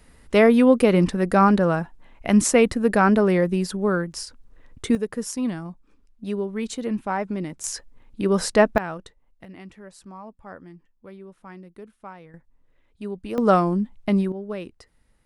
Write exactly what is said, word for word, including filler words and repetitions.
There you will get into the gondola and say to the gondolier these words, "To the casino." You will reach it in five minutes. You will step out and enter a small apartment where you will find a good fire. You will be alone and you will wait.